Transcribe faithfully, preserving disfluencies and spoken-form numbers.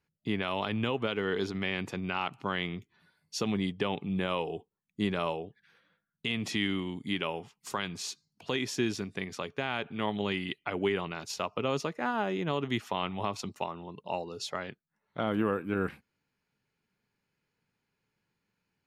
You know, I know better as a man to not bring someone you don't know, you know, into, you know, friends' places and things like that. Normally I wait on that stuff, but I was like, ah, you know, it'll be fun. We'll have some fun with all this, right? Oh, uh, you're, you're,